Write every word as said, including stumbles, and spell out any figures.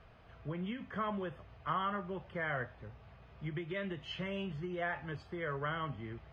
When you come with honorable character, you begin to change the atmosphere around you